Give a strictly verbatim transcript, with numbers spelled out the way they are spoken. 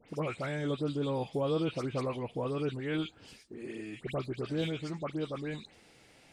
Bueno, también en el hotel de los jugadores, habéis hablado con los jugadores, Miguel, eh, ¿qué palpito tienes? Es un partido también